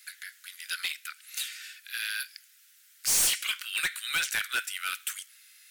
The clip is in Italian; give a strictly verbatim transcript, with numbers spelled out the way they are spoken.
quindi da Meta, eh, si propone come alternativa a Twitter.